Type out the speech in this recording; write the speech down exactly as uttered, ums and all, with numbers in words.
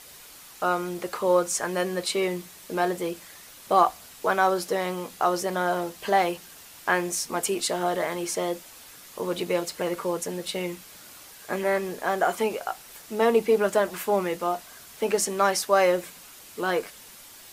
um, the chords and then the tune, the melody. But when I was doing, I was in a play, and my teacher heard it and he said, "Oh, would you be able to play the chords and the tune?" And then, and I think many people have done it before me, but I think it's a nice way of like